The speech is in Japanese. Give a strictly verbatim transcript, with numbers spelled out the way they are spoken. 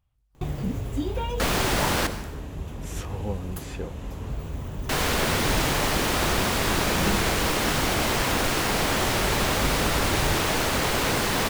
そうなんですよ。